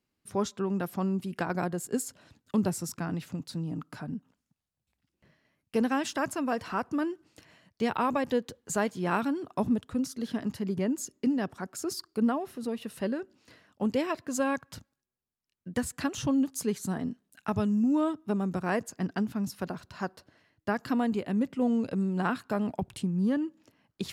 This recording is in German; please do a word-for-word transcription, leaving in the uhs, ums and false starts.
Vorstellung davon, wie gaga das ist und dass es gar nicht funktionieren kann. Generalstaatsanwalt Hartmann, der arbeitet seit Jahren auch mit künstlicher Intelligenz in der Praxis, genau für solche Fälle. Und der hat gesagt, das kann schon nützlich sein, aber nur, wenn man bereits einen Anfangsverdacht hat. Da kann man die Ermittlungen im Nachgang optimieren. Ich